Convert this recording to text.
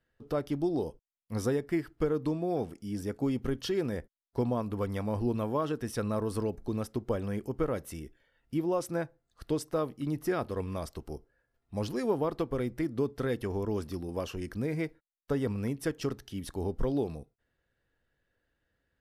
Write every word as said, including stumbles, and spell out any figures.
Так і було. За яких передумов і з якої причини командування могло наважитися на розробку наступальної операції? І, власне, хто став ініціатором наступу? Можливо, варто перейти до третього розділу вашої книги «Таємниця Чортківського пролому».